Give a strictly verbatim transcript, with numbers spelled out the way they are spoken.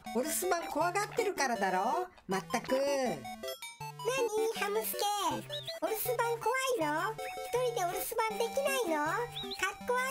お留守番怖がってるからだろ。まったく。なにハムスケ、お留守番怖いの？一人でお留守番できないの？かっこ悪い。